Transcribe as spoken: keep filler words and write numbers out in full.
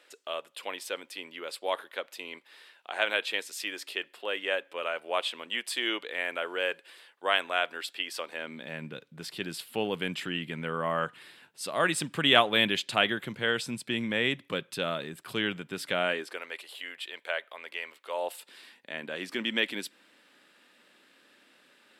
uh, the twenty seventeen U S Walker Cup team. I haven't had a chance to see this kid play yet, but I've watched him on YouTube, and I read Ryan Lavner's piece on him, and this kid is full of intrigue, and there are so already some pretty outlandish Tiger comparisons being made, but uh, it's clear that this guy is going to make a huge impact on the game of golf, and uh, he's going to be making his